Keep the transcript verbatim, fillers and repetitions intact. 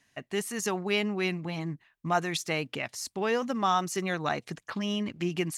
This is a win-win-win Mother's Day gift. Spoil the moms in your life with clean, vegan